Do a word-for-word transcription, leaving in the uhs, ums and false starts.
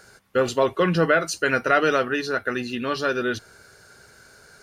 Pels balcons oberts penetrava la brisa caliginosa de les nits.